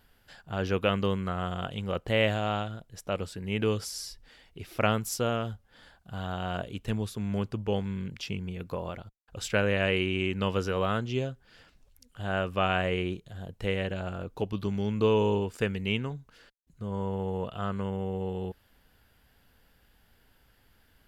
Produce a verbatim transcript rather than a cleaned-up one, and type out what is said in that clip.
uh, jogando na Inglaterra, Estados Unidos e França, uh, e temos um muito bom time agora. Austrália e Nova Zelândia uh, vai uh, ter a Copa do Mundo feminino no ano